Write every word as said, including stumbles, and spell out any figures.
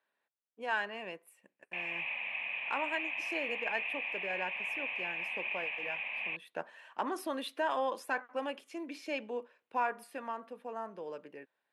Yani, evet, eee, ama, hani, şeyle bir al çok da bir alakası yok yani sopayla sonuçta. Ama sonuçta o saklamak için bir şey bu pardösü, manto falan da olabilir.